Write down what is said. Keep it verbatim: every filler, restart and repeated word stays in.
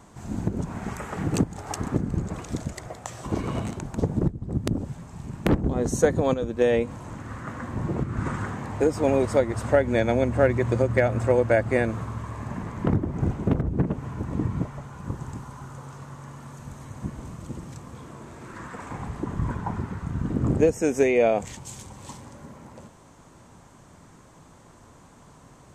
My second one of the day. This one looks like it's pregnant. I'm going to try to get the hook out and throw it back in. This is a uh,